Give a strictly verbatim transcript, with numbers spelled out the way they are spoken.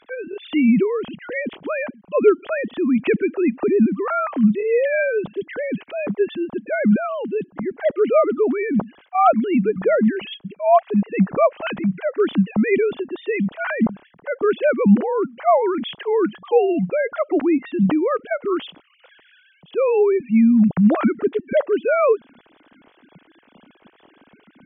as a seed or as a transplant. Other plants that we typically put in the ground is the transplant. This is the time now that your peppers ought to go in. Oddly, but gardeners often think about planting peppers and tomatoes at the same time. Peppers have a more tolerance towards cold by a couple weeks than do our peppers. So if you want to put the peppers out,